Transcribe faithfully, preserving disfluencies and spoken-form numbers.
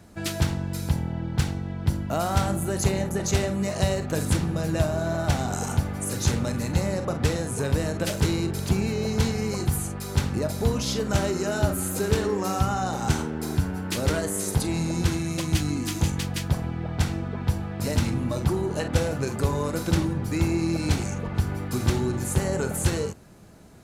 А зачем, зачем мне эта земля? Зачем мне небо без ветра и птиц? Я пущенная стрела, прости. Я не могу этот город любить.